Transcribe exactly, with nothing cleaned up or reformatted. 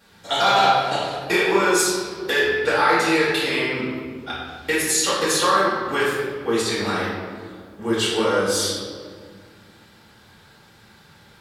Uh, it was, it, the idea came, it, start, it started with Wasting Light, which was